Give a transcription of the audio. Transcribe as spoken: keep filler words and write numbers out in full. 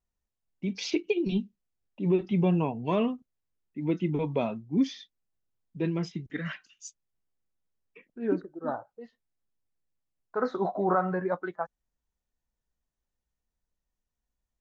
Dipsik ini tiba-tiba nongol, tiba-tiba bagus, dan masih gratis. Itu masih gratis. Terus ukuran dari aplikasi